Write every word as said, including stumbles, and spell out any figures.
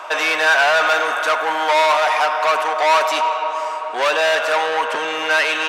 الذين آمنوا اتقوا الله حق تقاته ولا تموتن إلا